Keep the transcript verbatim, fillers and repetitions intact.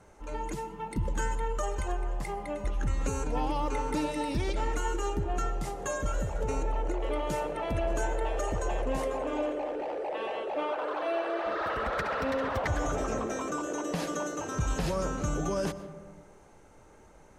One, one.